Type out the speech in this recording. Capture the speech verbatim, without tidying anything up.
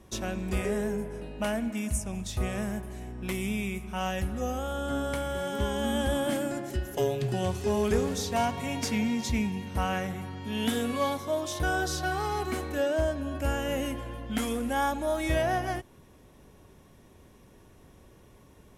缠绵满地从前，理还乱。风过后留下片寂静海，日落后傻傻的等待，路那么远。